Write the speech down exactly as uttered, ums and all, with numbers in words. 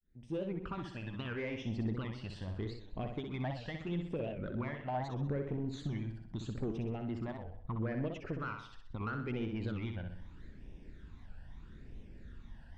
Observing closely the variations in the glacier surface, I think we may safely infer that where it lies unbroken and smooth, the supporting land is level, and where much crevassed, the land beneath is uneven.